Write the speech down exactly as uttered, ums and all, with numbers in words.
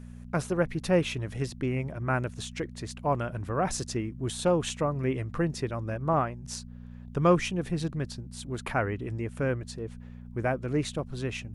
as the reputation of his being a man of the strictest honour and veracity was so strongly imprinted on their minds, the motion of his admittance was carried in the affirmative without the least opposition,